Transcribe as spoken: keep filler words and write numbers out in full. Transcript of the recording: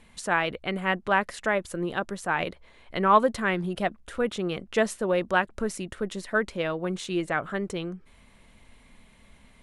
side and had black stripes on the upper side, and all the time he kept twitching it just the way Black Pussy twitches her tail when she is out hunting.